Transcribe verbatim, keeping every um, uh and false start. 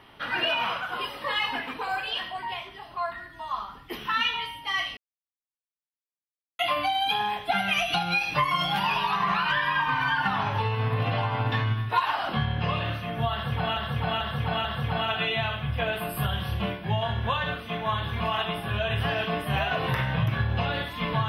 It's time to party or get into Harvard Law. Time to study.